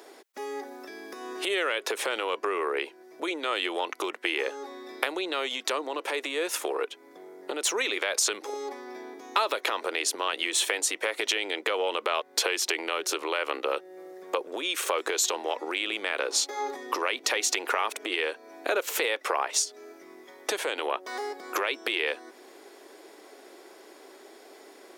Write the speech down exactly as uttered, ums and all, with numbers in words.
Here at Te Whenua Brewery, we know you want good beer, and we know you don't want to pay the earth for it. And it's really that simple. Other companies might use fancy packaging and go on about tasting notes of lavender, but we focused on what really matters. Great tasting craft beer at a fair price. Te Whenua, great beer